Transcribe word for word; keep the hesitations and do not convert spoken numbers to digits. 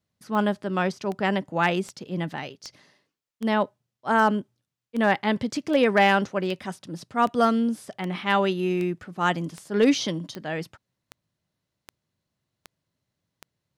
is one of the most organic ways to innovate. Now, um, you know, and particularly around what are your customers' problems and how are you providing the solution to those problems.